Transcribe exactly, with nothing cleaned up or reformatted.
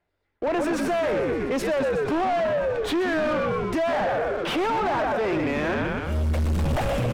What does it say? It says put to death. Kill that thing, man.